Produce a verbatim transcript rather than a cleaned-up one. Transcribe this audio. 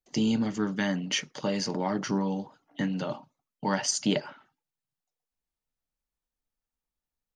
The theme of revenge plays a large role in the Oresteia.